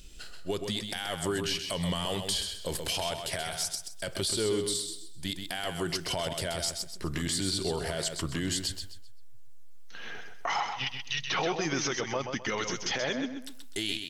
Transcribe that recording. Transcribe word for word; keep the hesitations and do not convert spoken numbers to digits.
what the average amount of podcast episodes the average podcast produces or has produced? Oh, you, you told me this like a month ago. Is it ten? Eight.